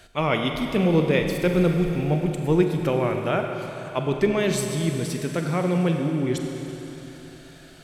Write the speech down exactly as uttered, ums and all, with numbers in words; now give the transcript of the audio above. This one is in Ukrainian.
А, який ти молодець, в тебе, мабуть, мабуть великий талант, да? Або ти маєш здібності, ти так гарно малюєш.